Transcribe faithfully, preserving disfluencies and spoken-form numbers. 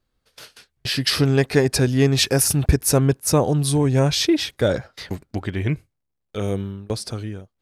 Schick schön lecker italienisch essen, Pizza, Mizza und so. Ja, schick, geil. Wo, wo geht ihr hin? Ähm, L'Osteria.